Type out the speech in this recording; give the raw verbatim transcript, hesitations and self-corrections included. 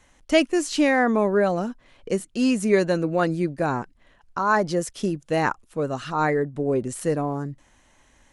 Take this chair, Marilla. It's easier than the one you've got. I just keep that for the hired boy to sit on.